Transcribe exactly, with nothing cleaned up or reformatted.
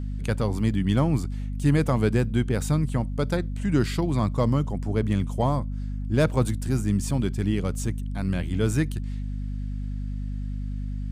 quatorze mai deux mille onze, qui met en vedette deux personnes qui ont peut-être plus de choses en commun qu'on pourrait bien le croire, la productrice d'émissions de télé érotique Anne-Marie Lozic